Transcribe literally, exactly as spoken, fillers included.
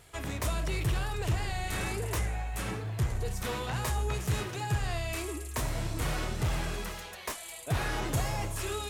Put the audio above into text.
Everybody come hang. Let's go out with a bang. I'm way too